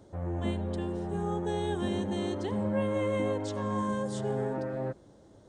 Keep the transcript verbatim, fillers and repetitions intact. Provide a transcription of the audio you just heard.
When to fill me with the rich